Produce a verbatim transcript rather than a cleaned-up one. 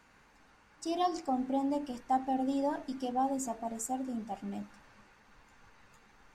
Gerald comprende que está perdido y que va a desaparecer de Internet.